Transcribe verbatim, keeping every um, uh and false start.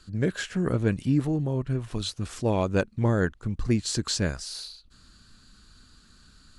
The mixture of an evil motive was the flaw that marred complete success.